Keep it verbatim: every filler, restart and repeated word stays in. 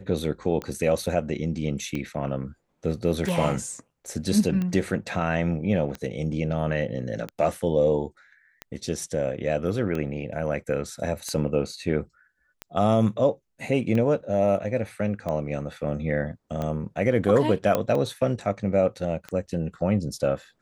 Those are cool because they also have the Indian chief on them. Those those are yes. fun. So just mm-hmm. a different time, you know, with an Indian on it and then a buffalo. It's just, uh, yeah, those are really neat. I like those. I have some of those too. Um, oh, hey, you know what? Uh, I got a friend calling me on the phone here. Um, I got to go, okay. but that that was fun talking about uh, collecting coins and stuff.